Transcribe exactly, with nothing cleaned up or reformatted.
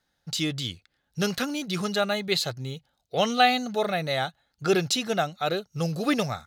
मिथियो दि नोंथांनि दिहुनजानाय बेसादनि अनलाइन बरनायनाया गोरोन्थि गोनां आरो नंगुबै नङा।